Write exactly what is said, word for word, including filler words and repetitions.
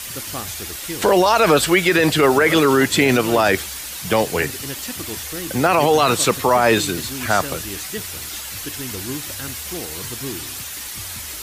the faster the kill. For a lot of us, we get into a regular routine of life, don't we? In a typical spray booth, and not a whole lot of surprises happen. Between the roof and floor of the booth.